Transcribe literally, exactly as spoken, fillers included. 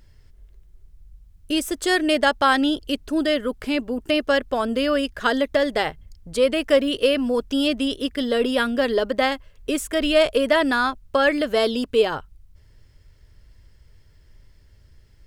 इस झरने दा पानी इत्थूं दे रुक्खें बूह्टें पर पौंदे होई ख'ल्ल ढलदा ऐ, जेह्‌दे करी एह् मोतियें दी इक लड़ी आंह्‌गर लभदा ऐ, इस करियै एह्‌दा नांऽ पर्ल वैली पेआ।